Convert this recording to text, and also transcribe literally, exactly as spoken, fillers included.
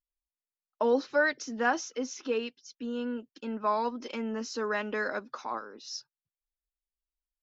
Olphert thus escaped being involved in the surrender of Kars.